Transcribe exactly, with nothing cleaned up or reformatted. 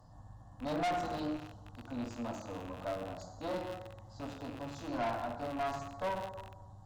年末にクリスマスを迎えまして、そして年が明けますと